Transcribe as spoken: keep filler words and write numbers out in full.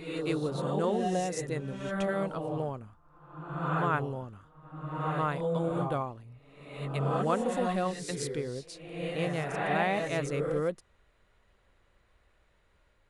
It was no less than the return of Lorna, my Lorna, my own darling, in wonderful health and spirits, and as glad as a bird